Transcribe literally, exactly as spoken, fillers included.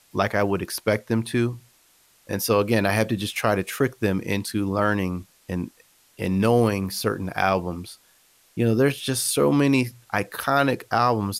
like I would expect them to. And so, again, I have to just try to trick them into learning and, and knowing certain albums. You know, there's just so many iconic albums